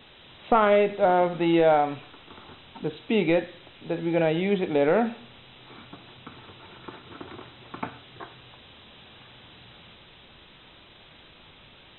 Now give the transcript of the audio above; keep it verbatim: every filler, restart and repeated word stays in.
side of the um, the spigot that we're gonna use it later.